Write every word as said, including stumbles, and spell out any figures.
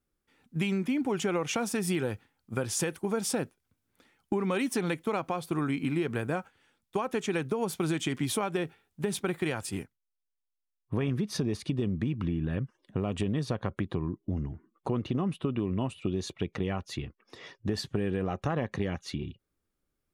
din timpul celor șase zile, verset cu verset. Urmăriți în lectura pastorului Ilie Bledea toate cele douăsprezece episoade despre creație. Vă invit să deschidem Bibliile la Geneza, capitolul unu. Continuăm studiul nostru despre creație, despre relatarea creației.